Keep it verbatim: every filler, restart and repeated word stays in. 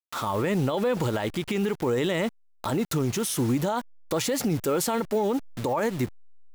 हांवें नवें भलायकी केंद्र पळयलें आनी थंयच्यो सुविधा तशेंच नितळसाण पळोवन दोळे दिप